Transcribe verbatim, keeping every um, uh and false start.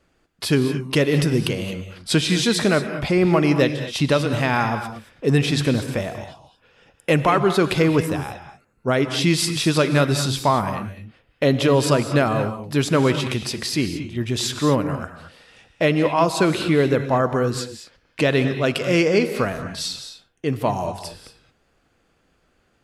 to get into the game. So she's just going to pay money that she doesn't have, and then she's going to fail. And Barbara's okay with that, right? She's she's like, no, this is fine. And Jill's like, no, there's no way she could succeed. You're just screwing her. And you also hear that Barbara's getting like A A friends involved.